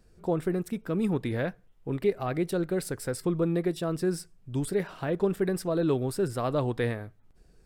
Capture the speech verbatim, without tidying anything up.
Confidence की कमी होती है उनके आगे चलकर सक्सेसफुल बनने के चांसेस दूसरे हाई कॉन्फिडेंस वाले लोगों से ज़्यादा होते हैं।